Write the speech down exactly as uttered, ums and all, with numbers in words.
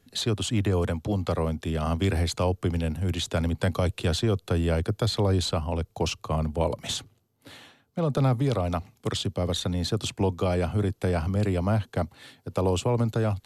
sijoitusideoiden puntarointi ja virheistä oppiminen yhdistää nimittäin kaikkia sijoittajia, eikä tässä lajissa ole koskaan valmis. Meillä on tänään vieraina pörssipäivässä niin sijoitusbloggaaja, yrittäjä Merja Mähkä ja talousvalmentaja